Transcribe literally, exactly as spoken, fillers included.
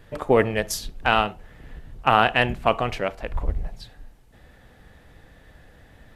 coordinates um, uh, and Falk-Goncharov type coordinates.